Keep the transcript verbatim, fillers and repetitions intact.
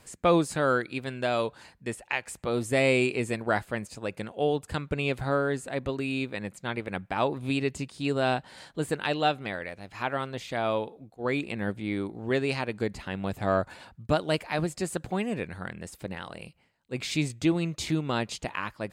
expose her, even though this expose is in reference to like an old company of hers, I believe, and it's not even about Vida Tequila. Listen, I love Meredith. I've had her on the show. Great interview. Really had a good time with her. But like, I was disappointed in her in this finale. Like, she's doing too much to act like